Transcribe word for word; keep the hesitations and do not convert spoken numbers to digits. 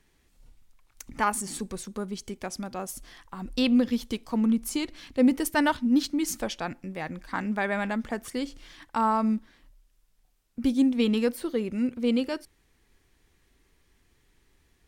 Das ist super, super wichtig, dass man das ähm, eben richtig kommuniziert, damit es dann auch nicht missverstanden werden kann, weil wenn man dann plötzlich ähm, beginnt weniger zu reden, weniger zu